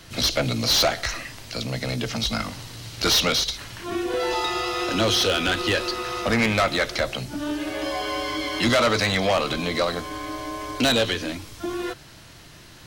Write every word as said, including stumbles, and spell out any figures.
and spend in the sack. Doesn't make any difference now. Dismissed. Uh, no, sir, not yet. What do you mean, not yet, Captain? You got everything you wanted, didn't you, Gallagher? Not everything.